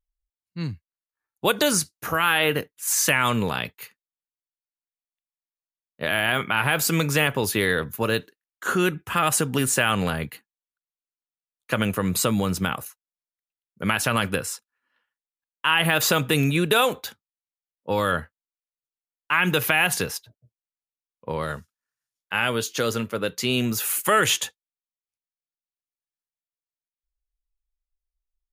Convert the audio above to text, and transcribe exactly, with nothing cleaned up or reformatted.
Hmm. What does pride sound like? I have some examples here of what it could possibly sound like coming from someone's mouth. It might sound like this. I have something you don't. Or I'm the fastest. Or I was chosen for the team's first.